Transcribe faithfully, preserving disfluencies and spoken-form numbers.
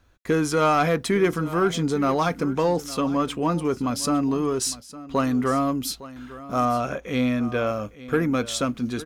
because uh, I had two different versions and I liked them both so much. One's with my son Lewis playing drums, uh, and uh, pretty much something just